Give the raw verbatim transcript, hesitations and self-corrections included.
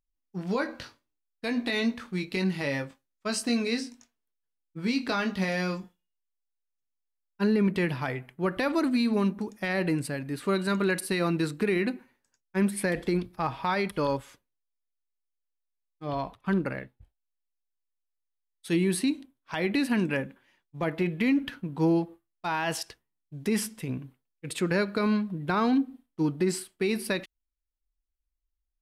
what content we can have. First thing is, we can't have unlimited height. Whatever we want to add inside this, for example, let's say on this grid, I'm setting a height of uh, one hundred. So you see, height is one hundred, but it didn't go past this thing. It should have come down to this page section.